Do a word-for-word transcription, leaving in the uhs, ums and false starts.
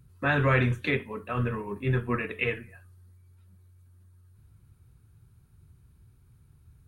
Man riding skateboard down the road in a wooded area.